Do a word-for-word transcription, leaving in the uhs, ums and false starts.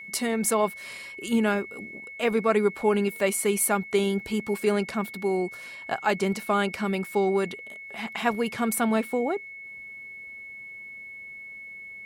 terms of, you know, everybody reporting if they see something, people feeling comfortable uh, identifying, coming forward? H- have we come some way forward?